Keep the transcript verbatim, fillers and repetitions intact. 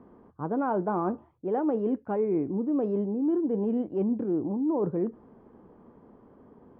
அதனால்தான் இளமையில் கல், முதுமையில் நிமிர்ந்து நில் என்று முன்னோர்கள்